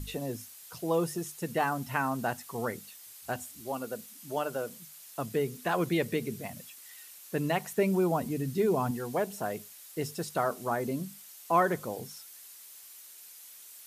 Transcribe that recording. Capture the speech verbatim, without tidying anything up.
is closest to downtown, that's great. That's one of the one of the a big that would be a big advantage. The next thing we want you to do on your website is to start writing articles